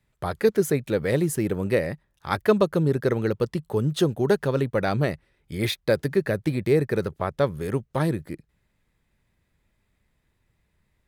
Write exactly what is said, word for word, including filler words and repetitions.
பக்கத்து சைட்ல வேலை செய்றவங்க அக்கம்பக்கம் இருக்கறவங்கள பத்தி கொஞ்சம் கூட கவலைப்படாம இஷ்டத்துக்கு கத்திக்கிட்டே இருக்கறத பாத்தா வெறுப்பா இருக்கு.